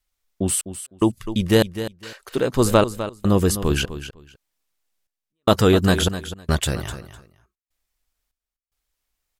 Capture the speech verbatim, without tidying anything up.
usług lub idei, które pozwalają na nowe spojrzenie. Ma to jednakże znaczenia.